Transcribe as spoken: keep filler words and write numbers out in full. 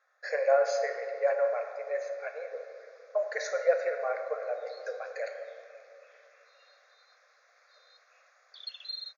General Severiano Martínez Anido, aunque solía firmar con el apellido materno.